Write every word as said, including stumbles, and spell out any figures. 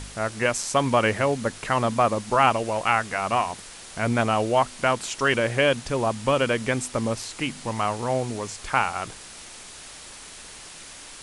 I guess somebody held the counter by the bridle while I got off, and then I walked out straight ahead till I butted against the mesquite where my roan was tied.